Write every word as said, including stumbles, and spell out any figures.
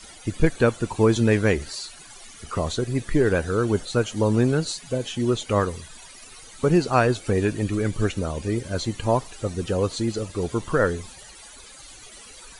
He picked up the cloisonné vase. Across it he peered at her with such loneliness that she was startled. But his eyes faded into impersonality as he talked of the jealousies of Gopher Prairie.